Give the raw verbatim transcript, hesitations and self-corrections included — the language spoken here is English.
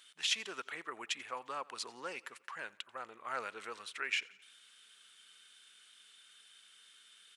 The sheet of the paper which he held up was a lake of print around an islet of illustration.